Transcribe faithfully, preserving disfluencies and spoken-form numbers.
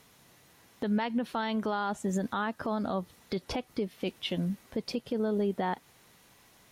The magnifying glass is an icon of detective fiction, particularly that.